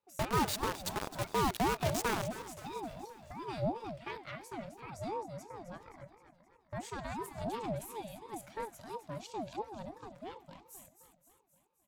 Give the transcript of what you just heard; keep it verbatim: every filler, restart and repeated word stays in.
Our shrines legitimacy was constantly questioned in political pamphlets.